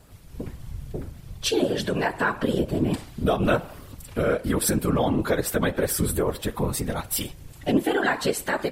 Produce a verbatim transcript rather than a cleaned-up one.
Cine ești dumneata, prietene? Doamnă, eu sunt un om care stă mai presus de orice considerații. În felul acesta te